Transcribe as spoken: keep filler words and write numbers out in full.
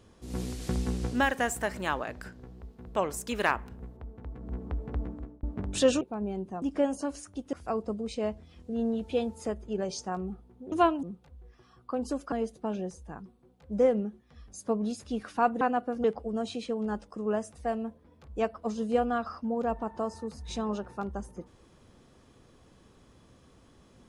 Marta Stachniałek. Polski wrap. Przerzut pamiętam. Dickensowski typ w autobusie linii pięćset ileś tam. Wam. Końcówka jest parzysta. Dym z pobliskich fabryk na pewno unosi się nad królestwem jak ożywiona chmura patosu z książek fantastycznych.